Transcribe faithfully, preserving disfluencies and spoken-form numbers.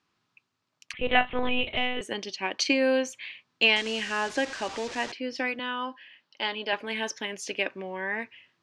He definitely is into tattoos, and he has a couple tattoos right now, and he definitely has plans to get more.